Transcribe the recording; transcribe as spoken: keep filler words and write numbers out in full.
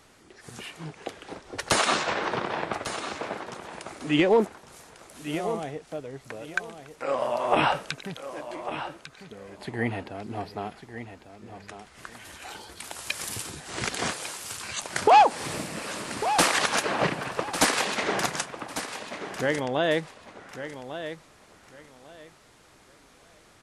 Do you get one? Do you get one? I hit feathers, but... Oh. Oh. It's a greenhead toad. No, it's not. It's a greenhead toad. No, it's not. Woo! Woo! Dragging a leg. Dragging a leg.